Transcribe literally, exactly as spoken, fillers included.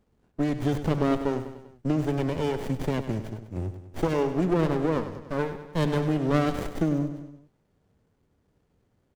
We had just come off of losing in the A F C Championship. Mm-hmm. So we were on a roll, right? And then we lost to